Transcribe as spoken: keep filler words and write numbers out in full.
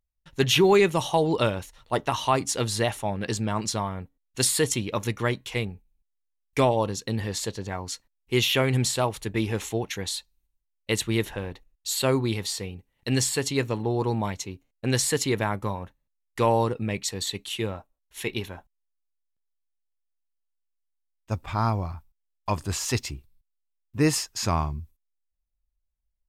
The joy of the whole earth, like the heights of Zephon, is Mount Zion, the city of the great king. God is in her citadels. He has shown himself to be her fortress. As we have heard, so we have seen, in the city of the Lord Almighty, in the city of our God. God makes her secure forever. The power of the city. This psalm